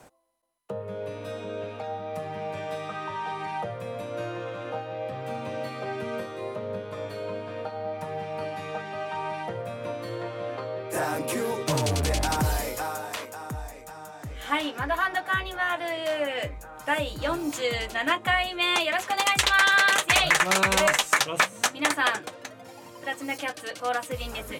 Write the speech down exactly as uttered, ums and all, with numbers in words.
はい、マドハンドカーニバルだいよんじゅうななかいめ、よろしくお願いします。イエイ。皆さん、プラチナキャッツコーラスリンです。